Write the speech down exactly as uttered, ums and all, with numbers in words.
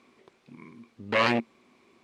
ben